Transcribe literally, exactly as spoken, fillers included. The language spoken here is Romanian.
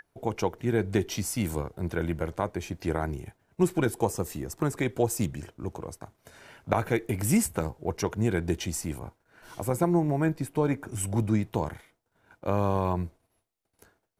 o ciocnire decisivă între libertate și tiranie. Nu spuneți că o să fie, spuneți că e posibil lucrul ăsta. Dacă există o ciocnire decisivă, asta înseamnă un moment istoric zguduitor. Uh,